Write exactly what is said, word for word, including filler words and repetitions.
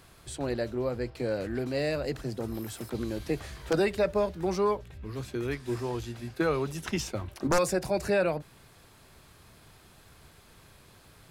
Son et l'agglo avec euh, le maire et président de Montluçon Communauté. Frédéric Laporte, bonjour. Bonjour Cédric, bonjour aux auditeurs et auditrices. Bon, cette rentrée alors...